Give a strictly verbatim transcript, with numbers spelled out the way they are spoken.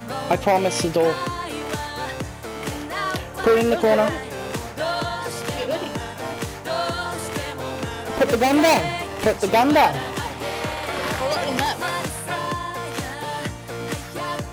I promise the door. Put it in the corner. Put the gun down. Put the gun down.